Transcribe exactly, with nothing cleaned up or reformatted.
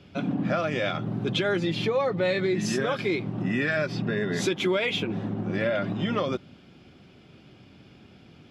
Hell yeah. The Jersey Shore, baby. Yes. Snooki. Yes, baby. Situation. Yeah, you know the